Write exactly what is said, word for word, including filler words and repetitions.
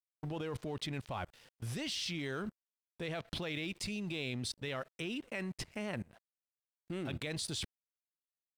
Bowl, they were fourteen and five. This year, they have played eighteen games. They are eight and ten hmm. against the spread.